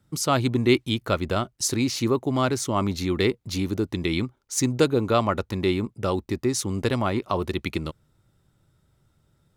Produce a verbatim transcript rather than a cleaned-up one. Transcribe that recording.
സാഹിബിന്റെ ഈ കവിത ശ്രീ ശിവകുമാര സ്വാമിജിയുടെ ജീവിതത്തിന്റെയും സിദ്ധഗംഗാ മഠത്തിന്റെയും ദൗത്യത്തെ സുന്ദരമായി അവതരിപ്പിക്കുന്നു.